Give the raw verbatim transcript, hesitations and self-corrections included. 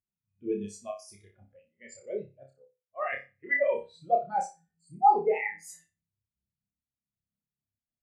doing the Slug Seeker campaign. You guys are ready? Let's go. All right, here we go. Slugmas Snow Dance.